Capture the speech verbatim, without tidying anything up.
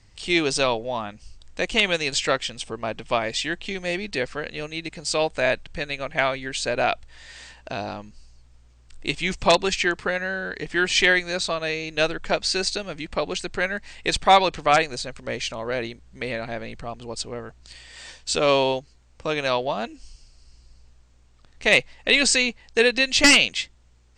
Q is L one. That came in the instructions for my device. Your Q may be different. You'll need to consult that depending on how you're set up. Um, if you've published your printer, if you're sharing this on a, another cup system, if you published the printer, it's probably providing this information already. You may not have any problems whatsoever. So plug in L one. Okay, and you'll see that it didn't change.